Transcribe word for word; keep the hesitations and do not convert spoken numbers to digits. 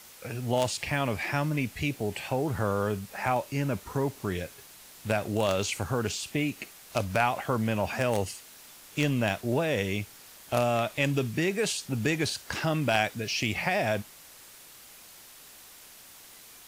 lost count of how many people told her how inappropriate that was for her to speak about her mental health in that way. Uh, and the biggest, the biggest comeback that she had